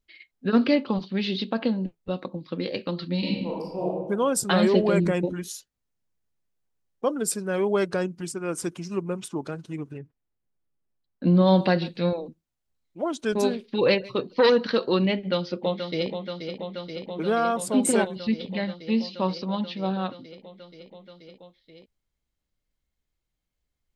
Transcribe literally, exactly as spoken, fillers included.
Donc, elle contribue, je ne dis pas qu'elle ne va pas contribuer, elle contribue Bon, bon, prenons un à un scénario où certain elle gagne niveau. plus. Comme le scénario où elle gagne plus, c'est c'est toujours le même slogan qui revient. Non, pas du tout. Moi, je te Faut, dis, faut être, faut être honnête dans ce qu'on fait. là, Si tu es la sincère, personne qui gagne plus, forcément, tu vas,